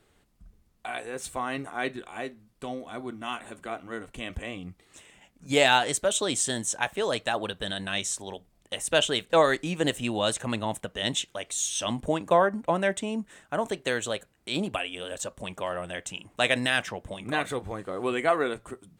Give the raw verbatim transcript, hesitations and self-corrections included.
I, that's fine. I, I don't. I would not have gotten rid of Campaign. Yeah, especially since I feel like that would have been a nice little, especially if, or even if he was coming off the bench, like some point guard on their team. I don't think there's like anybody that's a point guard on their team, like a natural point guard. Natural point guard. Well, they got rid of